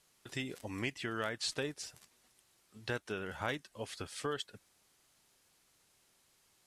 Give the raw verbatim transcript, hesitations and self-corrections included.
Authority on Meteorites state that the height of the first